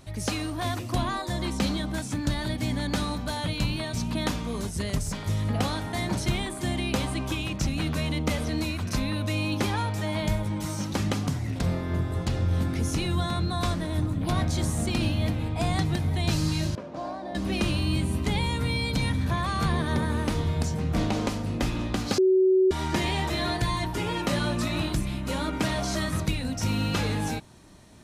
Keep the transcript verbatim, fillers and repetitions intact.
Cause you have qualities in your personality that nobody else can possess. And authenticity is the key to your greater destiny, to be your best. Cause you are more than what you see, and everything you wanna be is there in your heart. Live your life, live your dreams, your precious beauty is you.